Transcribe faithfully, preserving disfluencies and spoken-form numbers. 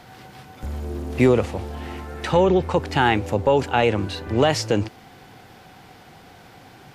Beautiful. Total cook time for both items, less than